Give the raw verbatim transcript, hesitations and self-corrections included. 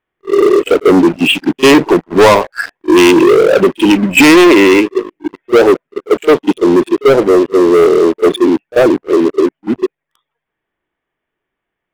euh, un certain nombre de difficultés pour pouvoir et, euh, adopter les budgets et faire d'autres choses qui sont nécessaires dans un conseil municipal et dans une collectivité.